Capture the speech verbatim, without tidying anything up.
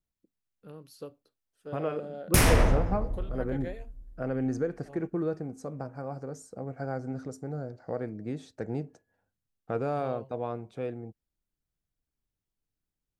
اه بالظبط. فانا بص، انا بصراحه فكل انا حاجة بن... جاية. انا بالنسبه لي التفكير اه. كله دلوقتي متصب على حاجه واحده بس. اول حاجه عايزين نخلص منها الحوار الجيش التجنيد، فده اه. طبعا شايل من